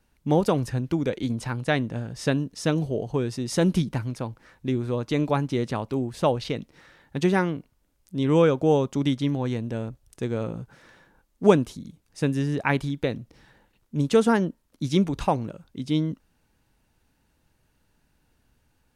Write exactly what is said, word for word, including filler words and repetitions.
某种程度的隐藏在你的 生, 生活或者是身体当中，例如说肩关节角度受限。那就像你如果有过足底筋膜炎的这个问题，甚至是 I T band， 你就算已经不痛了，已经